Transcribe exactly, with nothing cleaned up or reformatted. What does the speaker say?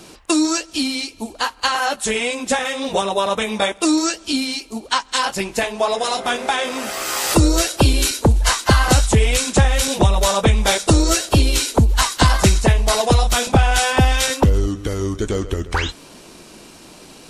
ooh ee ooh ah ah, ting tang, walla walla bang bang. Ooh ee ooh ah ah, ting tang, walla walla bang bang. Ooh ee ooh ah ah, ting tang, walla walla bang bang. Ooh ee ooh ah ah, ting tang, walla walla bang bang. Do do do do do do.